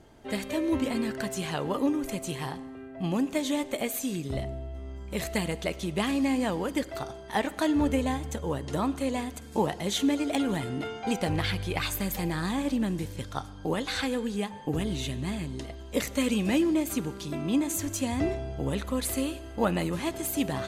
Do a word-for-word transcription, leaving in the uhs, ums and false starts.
تهتم بأناقتها وأنوثتها. منتجات أسيل اختارت لك بعناية ودقة أرقى الموديلات والدانتيلات وأجمل الألوان لتمنحك إحساساً عارماً بالثقة والحيوية والجمال. اختاري ما يناسبك من الستيان والكورسيه ومايوهات السباحة.